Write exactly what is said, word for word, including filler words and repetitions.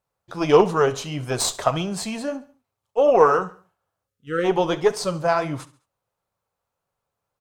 overachieve this coming season, or you're able to get some value